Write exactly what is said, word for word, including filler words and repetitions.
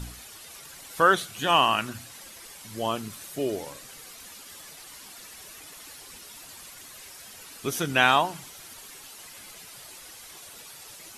First John one four. Listen now.